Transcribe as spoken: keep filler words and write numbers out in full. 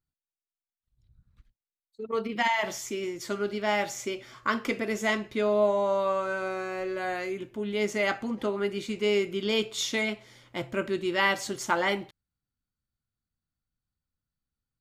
Sono diversi, sono diversi. Anche per esempio eh, il, il pugliese, appunto, come dici te, di Lecce è proprio diverso, il Salento.